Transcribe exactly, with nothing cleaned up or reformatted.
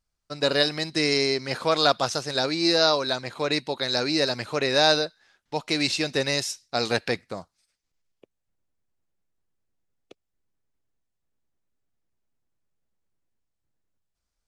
donde realmente mejor la pasás en la vida o la mejor época en la vida, la mejor edad. ¿Vos qué visión tenés al respecto?